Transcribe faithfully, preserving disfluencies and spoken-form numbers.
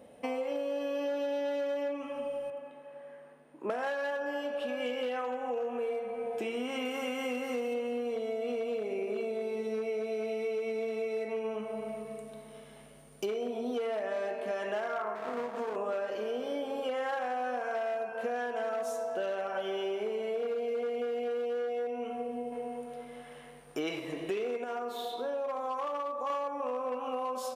مالك يوم الدين إياك نعبد وإياك نستعين اهدنا الصراط